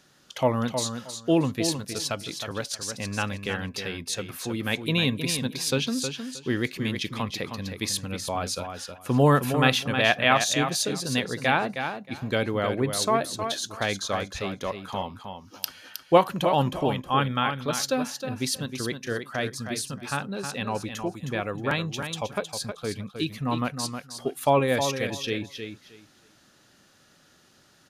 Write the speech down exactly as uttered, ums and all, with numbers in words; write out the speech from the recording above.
Tolerance. Tolerance. All investments are subject to risks and none are guaranteed. So before you make any investment decisions, we recommend you contact an investment advisor. For more information about our services in that regard, you can go to our website, which is craigs I P dot com. Welcome to On Point. I'm Mark Lister, Investment Director at Craigs Investment Partners, and I'll be talking about a range of topics, including economics, portfolio strategy,